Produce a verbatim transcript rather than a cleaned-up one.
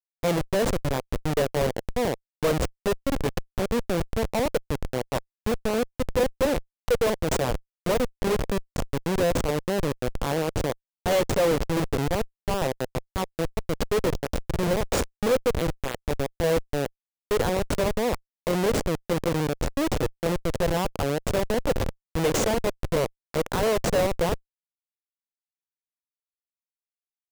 and it doesn't have to be that way at all. Once it's completed, anything can always be built up. You find it so good. So don't miss out. What is working to the U S already with I X L? I X L is used in most files at the top of the service of the U S. Make it impact on the whole thing. Get I X L now. In this case, something in the future, twenty percent off I X L membership. You may sign up today at I X L dot com.